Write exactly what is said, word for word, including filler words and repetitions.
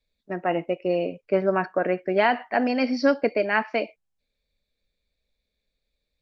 Me parece que, que es lo más correcto. Ya también es eso que te nace.